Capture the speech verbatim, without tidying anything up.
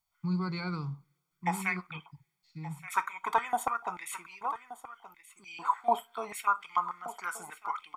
Muy variado. Muy Exacto. Variado. Sí. O sea, como que todavía no estaba tan decidido y justo ya estaba tomando unas clases de portugués